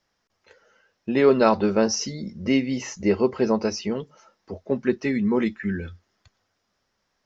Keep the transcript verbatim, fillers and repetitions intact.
Léonard de Vinci dévisse des représentations pour compléter une molécule.